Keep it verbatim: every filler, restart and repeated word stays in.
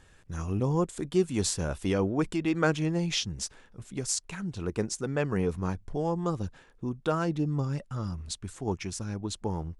Now, Lord, forgive you, sir, for your wicked imaginations, and for your scandal against the memory of my poor mother, who died in my arms before Josiah was born.